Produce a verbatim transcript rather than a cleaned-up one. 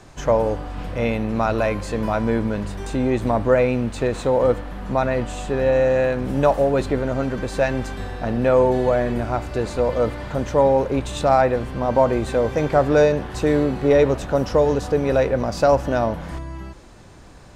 Control in my legs, in my movement, to use my brain to sort of manage uh, not always giving one hundred percent and know when I have to sort of control each side of my body. So I think I've learned to be able to control the stimulator myself now.